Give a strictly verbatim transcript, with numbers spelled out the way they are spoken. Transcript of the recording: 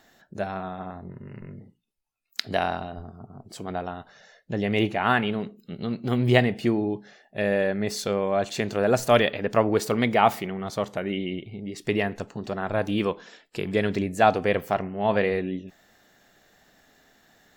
da, da insomma dalla, dagli americani, non, non, non viene più eh, messo al centro della storia, ed è proprio questo il MacGuffin, una sorta di, di espediente appunto narrativo che viene utilizzato per far muovere il